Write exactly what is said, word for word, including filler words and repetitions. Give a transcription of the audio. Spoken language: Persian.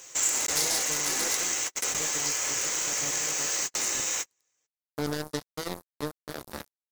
راننده‌های